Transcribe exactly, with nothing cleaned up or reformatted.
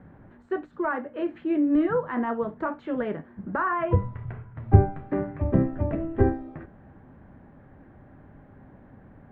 Subscribe if you're new, and I will talk to you later. Bye.